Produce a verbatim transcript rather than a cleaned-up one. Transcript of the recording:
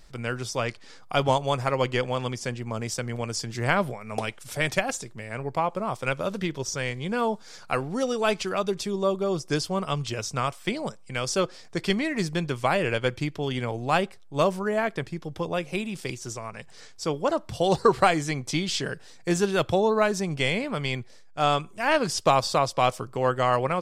And they're just like, I want one. How do I get one? Let me send you money. Send me one as soon as you have one. And I'm like, fantastic, man. We're popping off. And I have other people saying, you know, I really liked your other two logos. This one, I'm just not feeling, you know? So the community's been divided. I've had people, you know, like, love React, and people put like Haiti faces on it. So what a polarizing t-shirt. Is it a polarizing game? I mean, um, I have a soft spot for Gorgar. When I was